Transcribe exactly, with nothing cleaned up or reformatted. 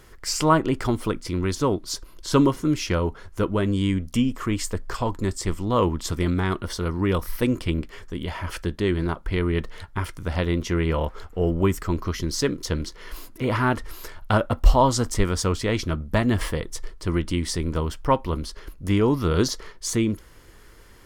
slightly conflicting results. Some of them show that when you decrease the cognitive load, so the amount of sort of real thinking that you have to do in that period after the head injury or, or with concussion symptoms, it had a, a positive association, a benefit to reducing those problems. The others seemed